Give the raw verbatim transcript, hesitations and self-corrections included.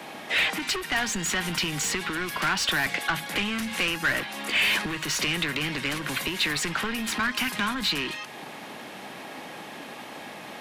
The two thousand seventeen Subaru Crosstrek, a fan favorite, with the standard and available features including smart technology,